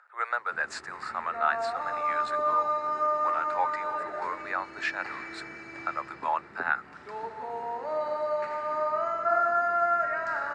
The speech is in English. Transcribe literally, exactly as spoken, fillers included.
Remember that still summer night so many years ago, when I talked to you of a world beyond the shadows and of the gone path?